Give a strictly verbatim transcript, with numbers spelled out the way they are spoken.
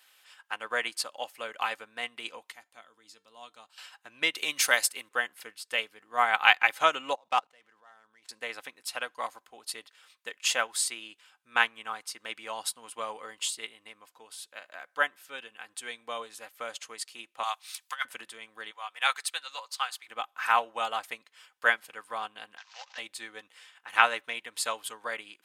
and are ready to offload either Mendy or Kepa Arrizabalaga amid interest in Brentford's David Raya. I, I've heard a lot about David Raya in recent days. I think the Telegraph reported that Chelsea, Man United, maybe Arsenal as well, are interested in him, of course, uh, at Brentford, and, and doing well as their first choice keeper. Brentford are doing really well. I mean, I could spend a lot of time speaking about how well I think Brentford have run and, and what they do and, and how they've made themselves already